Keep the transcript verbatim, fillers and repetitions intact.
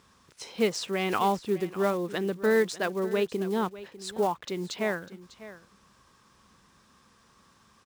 Hiss ran all through the grove, and the birds that were wakening up squawked in terror.